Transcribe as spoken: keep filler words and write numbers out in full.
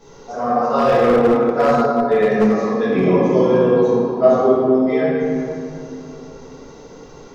para pasar a los casos de los contenidos sobre los casos de